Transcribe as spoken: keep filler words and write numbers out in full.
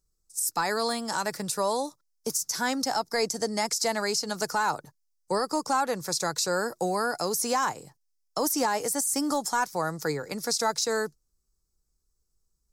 Spiraling out of control? It's time to upgrade to the next generation of the cloud. Oracle Cloud Infrastructure, or O C I. O C I is a single platform for your infrastructure,